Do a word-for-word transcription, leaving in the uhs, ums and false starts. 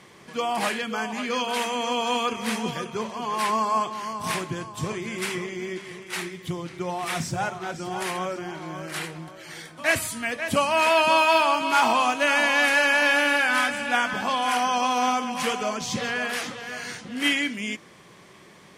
دعای منی و روح دعا خودت تویی، تو دعا اثر نداره. اسم تو محاله از لبهام جدا شه، میمی